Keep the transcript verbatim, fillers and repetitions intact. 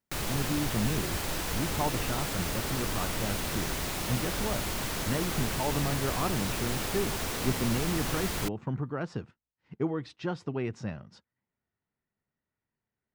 Interviews and news, we call the shots on Get to Your Podcast too. And guess what? Now you can call them on your auto insurance too, with the Name Your Price tool from Progressive. It works just the way it sounds.